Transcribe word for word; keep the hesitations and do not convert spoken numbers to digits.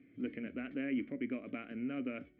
looking at that there, you've probably got about another